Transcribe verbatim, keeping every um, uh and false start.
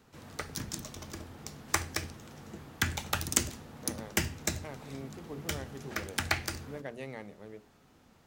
อ่าอ่าที่คุณพูดมาคือถูกเลยเรื่องการแย่งงานเนี่ยไม่เป็น